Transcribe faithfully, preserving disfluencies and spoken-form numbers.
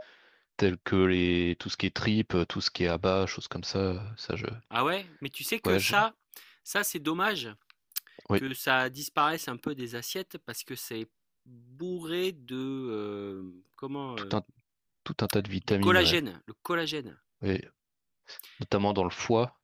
tels que les tout ce qui est tripes, tout ce qui est abats, choses comme ça. Ça je. Ah ouais, mais tu sais que ouais, je... ça, ça c'est dommage oui. que ça disparaisse un peu des assiettes parce que c'est bourré de euh, comment tout un, tout un tas de vitamines. Le collagène, ouais. le collagène. Oui. Notamment dans le foie.